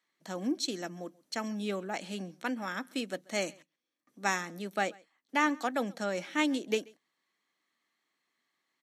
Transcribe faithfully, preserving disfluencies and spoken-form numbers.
Thống chỉ là một trong nhiều loại hình văn hóa phi vật thể, và như vậy đang có đồng thời hai nghị định